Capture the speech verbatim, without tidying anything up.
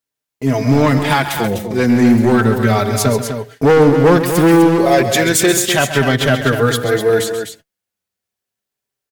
you know, more impactful than the Word of God. And so we'll work through uh, Genesis chapter by chapter, verse by verse.